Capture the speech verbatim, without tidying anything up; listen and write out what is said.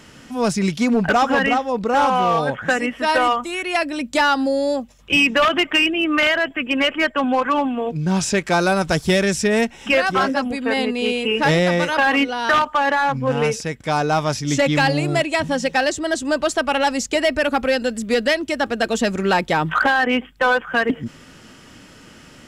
Βασιλική μου, μπράβο, μπράβο, μπράβο. Ευχαριστώ. Συγχαρητήρια, γλυκιά μου. Η δώδεκα είναι η μέρα τη γενέθλια του μωρού μου. Να σε καλά, να τα χαίρεσαι. Και πάντα αγαπημένη. Ευχαριστώ πάρα πολύ. Να σε καλά, Βασιλική μου. Σε καλή μεριά. Θα σε καλέσουμε να σου πούμε πώς θα παραλάβεις και τα υπέροχα προϊόντα της Bioden και τα πεντακόσια ευρουλάκια. Ευχαριστώ, ευχαριστώ.